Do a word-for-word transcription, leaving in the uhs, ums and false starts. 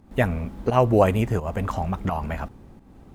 อย่างเหล้าบวยนี่ถือว่าเป็นของหมักดองไหมครับ